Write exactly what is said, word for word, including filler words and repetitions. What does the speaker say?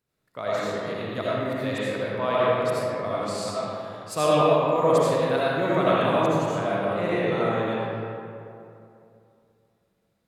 Kaistokin ja yhteistyön paikallisten kanssa Salo korosti, että jokainen avustuspäivä on erilainen